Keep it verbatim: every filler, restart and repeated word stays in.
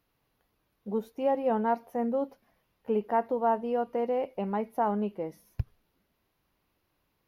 Guztiari onartzen dut klikatu badiot ere emaitza onik ez.